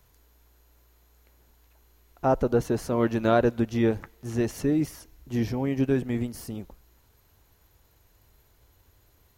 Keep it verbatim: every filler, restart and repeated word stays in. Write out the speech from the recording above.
Ata da sessão ordinária do dia dezesseis de junho de dois mil e vinte e cinco.